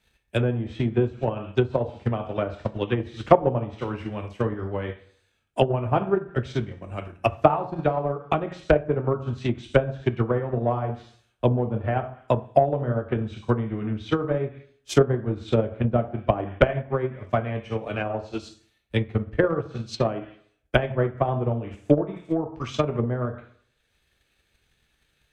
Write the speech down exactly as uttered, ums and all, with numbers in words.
And then you see this one. This also came out the last couple of days. There's a couple of money stories you want to throw your way. A one hundred, excuse me, one hundred, a thousand dollar unexpected emergency expense could derail the lives of more than half of all Americans, according to a new survey. Survey was uh, conducted by Bankrate, a financial analysis and comparison site. Bankrate found that only forty-four percent of Americans